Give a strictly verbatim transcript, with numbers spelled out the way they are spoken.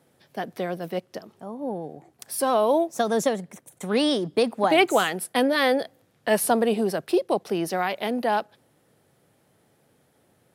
that they're the victim. Oh. So, so those are three big ones. Big ones. And then as somebody who's a people pleaser, I end up